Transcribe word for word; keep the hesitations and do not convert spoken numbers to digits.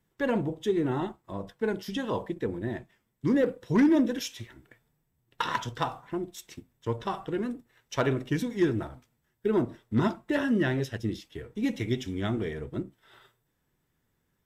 특별한 목적이나 어, 특별한 주제가 없기 때문에 눈에 보이는 대로 슈팅한 거예요. 아 좋다 하면 슈팅, 좋다 그러면 촬영을 계속 이어서 나갑니다. 그러면 막대한 양의 사진이 찍혀요. 이게 되게 중요한 거예요, 여러분.